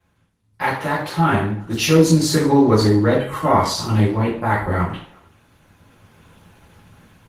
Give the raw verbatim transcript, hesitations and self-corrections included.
At that time, the chosen symbol was a red cross on a white background.